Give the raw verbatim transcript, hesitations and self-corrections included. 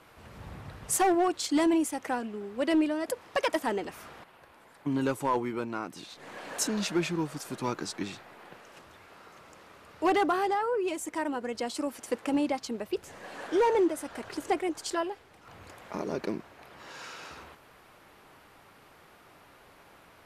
ሰዎች ለምን ይሰክራሉ ወደሚለው ነጥብ በቀጥታ እንለፍ እንለፋው ይበናትሽ ትንሽ በሽሮ ፍትፍቱ አቀስቅጂ ወደ ባህላው የስካር ማብረጃ ሽሮ ፍትፍት ከመሄዳችን በፊት ለምን እንደሰከርክ ልትነግረን ትችላለህ አላቅም